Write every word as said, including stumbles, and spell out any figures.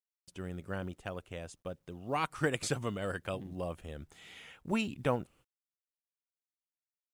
during the Grammy telecast, but the rock critics of America mm. love him. We don't